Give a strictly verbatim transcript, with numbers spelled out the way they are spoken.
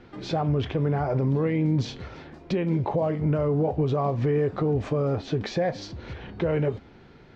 Sam was coming out of the Marines, didn't quite know what was our vehicle for success going up.